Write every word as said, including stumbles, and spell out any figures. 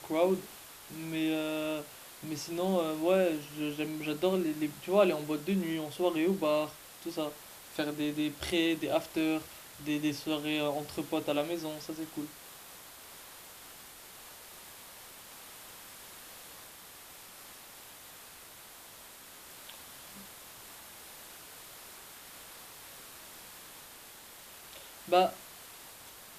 crowd. Mais, euh, mais sinon, euh, ouais, je- j'aime, j'adore les, les- tu vois, aller en boîte de nuit, en soirée, au bar, tout ça. Faire des, des pré, des after, des, des soirées euh, entre potes à la maison, ça c'est cool. Bah,